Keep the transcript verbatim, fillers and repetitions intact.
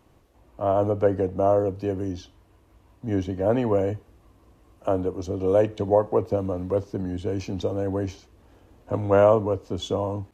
I'm a big admirer of Davy's music anyway, and it was a delight to work with him and with the musicians, and I wish him well with the song.